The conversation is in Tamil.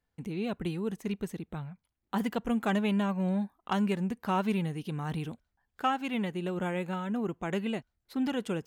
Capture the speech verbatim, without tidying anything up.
தேவி அப்படியே ஒரு சிரிப்பு சிரிப்பாங்க. அதுக்கப்புறம் கனவு என்ன ஆகும், அங்கிருந்து காவிரி நதிக்கு மாறிடும். காவிரி நதியில ஒரு அழகான ஒரு படகுல சுந்தர சோழ